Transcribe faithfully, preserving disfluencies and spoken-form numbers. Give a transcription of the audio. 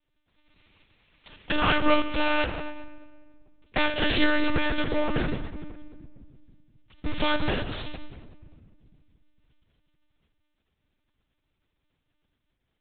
And I wrote that after hearing Amanda Gorman in five minutes.